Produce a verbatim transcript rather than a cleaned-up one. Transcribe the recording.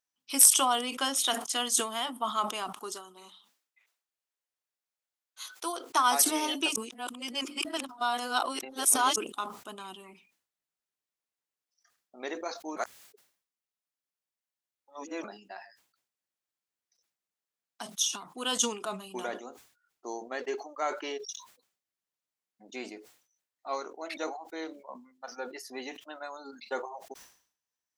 Historical structure जो हैं वहाँ पे आपको जाना है। तो ताजमहल भी अपने दिन नहीं बना पाएगा और इतना साल आप बना रहे हो। मेरे पास पूरा मुझे महीना है। अच्छा, पूरा जून का महीना। पूरा जून। तो मैं देखूंगा कि जी जी और उन जगहों पे मतलब इस विजिट में मैं उन जगहों को